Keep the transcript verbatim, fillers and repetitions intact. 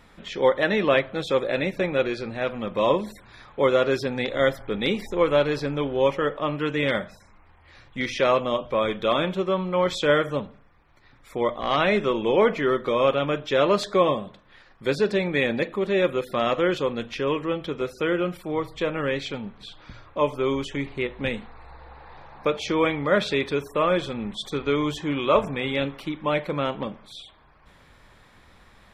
or any likeness of anything that is in heaven above, or that is in the earth beneath, or that is in the water under the earth. You shall not bow down to them, nor serve them. For I, the Lord your God, am a jealous God, visiting the iniquity of the fathers on the children to the third and fourth generations of those who hate me, but showing mercy to thousands, to those who love me and keep my commandments.